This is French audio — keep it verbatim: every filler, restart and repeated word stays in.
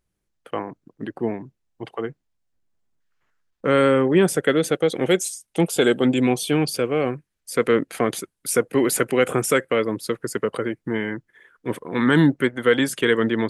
Enfin, du coup, en, en trois D. Euh, oui, un sac à dos, ça passe. En fait, tant que c'est les bonnes dimensions, ça va, hein. Ça peut, enfin, ça ça peut, ça pourrait être un sac, par exemple, sauf que c'est pas pratique. Mais on- on- même une petite valise qui a les bonnes dimensions.